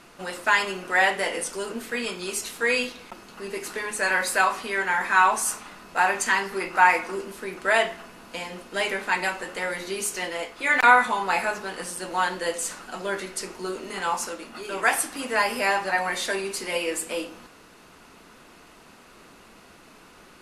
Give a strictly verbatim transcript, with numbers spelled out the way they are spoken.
With finding bread that is gluten-free and yeast-free, we've experienced that ourselves here in our house. A lot of times we'd buy gluten-free bread and later find out that there was yeast in it. Here in our home, my husband is the one that's allergic to gluten and also to yeast. The recipe that I have that I want to show you today is a